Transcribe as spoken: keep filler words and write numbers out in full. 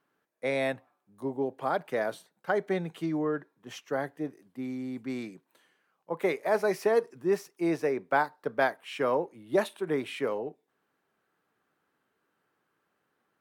and Google Podcasts. Type in the keyword DistractedDB. Okay, as I said, this is a back-to-back show. Yesterday's show